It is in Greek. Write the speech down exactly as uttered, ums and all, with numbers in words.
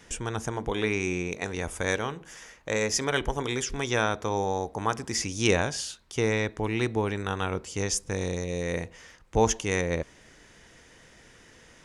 Με ένα θέμα πολύ ενδιαφέρον. Ε, σήμερα λοιπόν θα μιλήσουμε για το κομμάτι της υγείας και πολλοί μπορεί να αναρωτιέστε πώς και